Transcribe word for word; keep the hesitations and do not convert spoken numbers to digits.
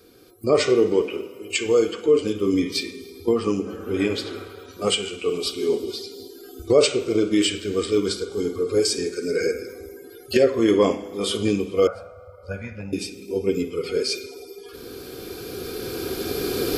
Нашу роботу відчувають в кожній домівці, в кожному підприємстві нашої Житомирської області. Важко перебільшити важливість такої професії, як енергетик. Дякую вам за сумлінну працю, за відданість обраній професії.